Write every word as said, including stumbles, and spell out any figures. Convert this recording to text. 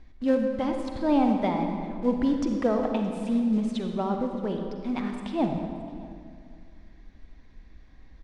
Your best plan, then, will be to go and see Mister Robert Waite and ask him.